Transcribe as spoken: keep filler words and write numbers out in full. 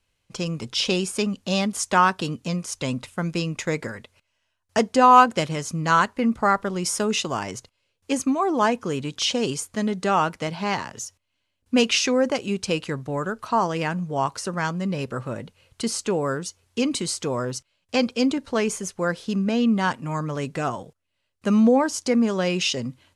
the chasing and stalking instinct from being triggered. A dog that has not been properly socialized is more likely to chase than a dog that has. Make sure that you take your Border Collie on walks around the neighborhood, to stores, into stores, and into places where he may not normally go. The more stimulation,